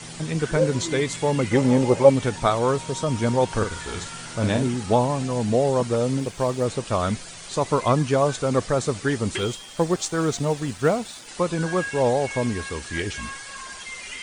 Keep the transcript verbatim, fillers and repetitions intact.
Independent states form a union with limited powers for some general purposes, and any one or more of them in the progress of time suffer unjust and oppressive grievances for which there is no redress but in a withdrawal from the association.